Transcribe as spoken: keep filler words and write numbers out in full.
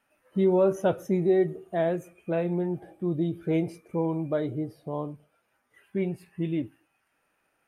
He was succeeded as claimant to the French throne by his son Prince Philip.